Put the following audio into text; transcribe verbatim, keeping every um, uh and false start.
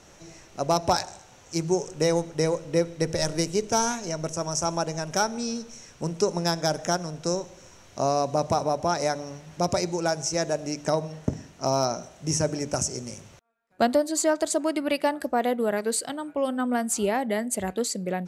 Bapak Ibu D P R D kita yang bersama-sama dengan kami untuk menganggarkan untuk bapak-bapak uh, yang Bapak Ibu lansia dan di kaum uh, disabilitas ini. Bantuan sosial tersebut diberikan kepada dua ratus enam puluh enam lansia dan seratus sembilan